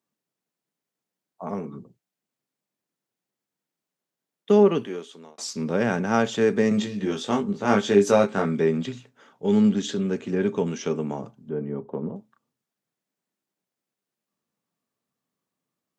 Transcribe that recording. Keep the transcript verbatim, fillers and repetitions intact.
Anladım. Doğru diyorsun aslında. Yani, her şey bencil diyorsan her şey zaten bencil. Onun dışındakileri konuşalıma dönüyor konu.